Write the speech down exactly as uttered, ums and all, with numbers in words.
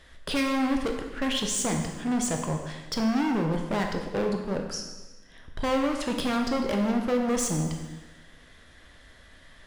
carrying with it the precious scent of honeysuckle to mingle with that of old books. Polwarth recounted, and Wingfold listened.